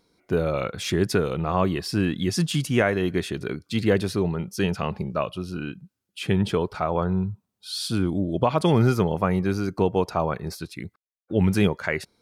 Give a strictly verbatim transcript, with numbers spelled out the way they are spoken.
的学者，然后也是也是 G T I 的一个学者。 G T I 就是我们之前常常听到，就是全球台湾事务，我不知道它中文是怎么翻译，就是 Global Taiwan Institute。 我们之前有开